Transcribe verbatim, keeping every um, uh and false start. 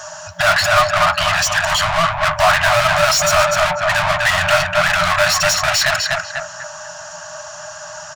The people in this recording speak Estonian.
peaksid hakkama kiiresti kusuma ja paari nädala pärast saad sa õppida mobiili, mida on hästi raske.